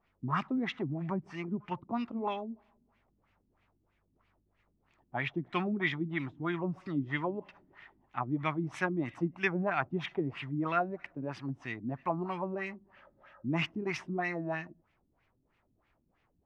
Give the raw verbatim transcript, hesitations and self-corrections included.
Má to ještě vůbec někdo pod kontrolou? A ještě k tomu, když vidím svůj vlastní život a vybaví se mi citlivé a těžké chvíle, které jsme si neplánovali, nechtěli jsme je,